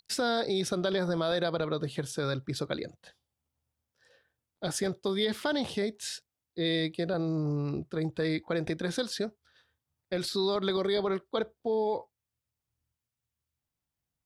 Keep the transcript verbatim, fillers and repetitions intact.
y sandalias de madera para protegerse del piso caliente. A ciento diez Fahrenheit, eh, que eran treinta y, cuarenta y tres Celsius, el sudor le corría por el cuerpo